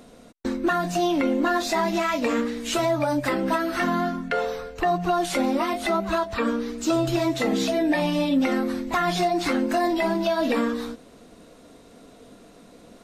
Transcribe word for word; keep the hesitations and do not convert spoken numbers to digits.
毛巾羽毛烧呀呀，水温刚刚好。泼泼水来搓泡泡，今天真是美妙。大声唱歌扭扭腰。